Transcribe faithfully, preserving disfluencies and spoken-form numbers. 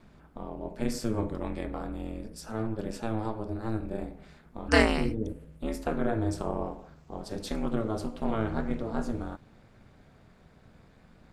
어, 뭐 페이스북 이런 게 많이 사람들이 사용하거든 하는데 어, 네. 특히 인스타그램에서 어, 제 친구들과 소통을 하기도 하지만